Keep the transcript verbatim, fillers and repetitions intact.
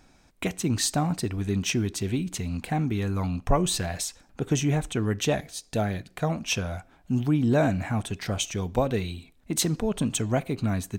Getting started with intuitive eating can be a long process because you have to reject diet culture and relearn how to trust your body. It's important to recognize the